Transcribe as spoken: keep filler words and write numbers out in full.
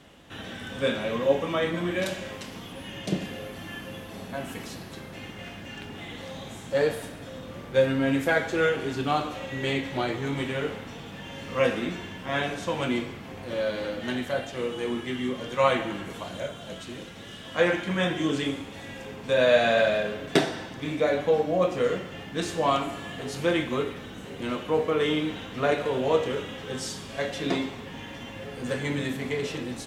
Then I will open my humidor and fix it. If the manufacturer is not make my humidor ready, and so many uh, manufacturers, they will give you a dry humidifier actually. I recommend using the glycol water. This one, it's very good. You know, propylene glycol water, it's actually the humidification, it's